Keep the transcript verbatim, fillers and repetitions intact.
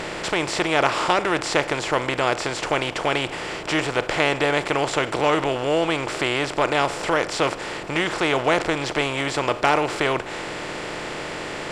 It's been sitting at one hundred seconds from midnight since twenty twenty due to the pandemic and also global warming fears, but now threats of nuclear weapons being used on the battlefield